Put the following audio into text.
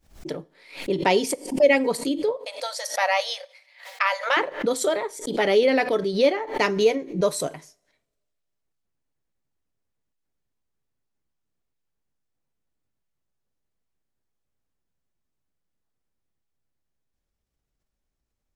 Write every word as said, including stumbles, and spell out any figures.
El país es súper angostito, entonces para ir al mar dos horas y para ir a la cordillera también dos horas.